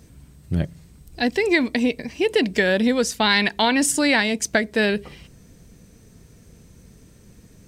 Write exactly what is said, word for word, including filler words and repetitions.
Nick. I think it, he he did good. He was fine. Honestly, I expected